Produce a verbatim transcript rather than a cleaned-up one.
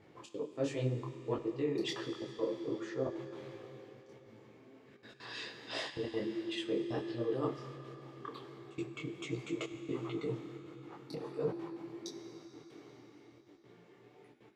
So first thing you want to do is click the Photoshop, and then just wait for that to load up. There we go.